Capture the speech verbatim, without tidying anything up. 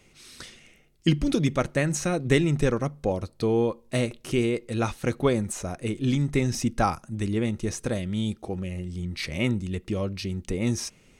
Il punto di partenza dell'intero rapporto è che la frequenza e l'intensità degli eventi estremi, come gli incendi, le piogge intense,